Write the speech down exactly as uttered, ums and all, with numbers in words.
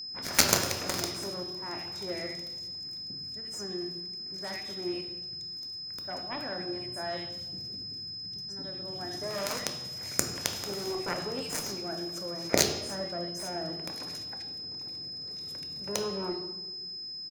This little patch here. This one is actually got water on the inside. Another little one there. And we've got wasty ones going side by side. Boom.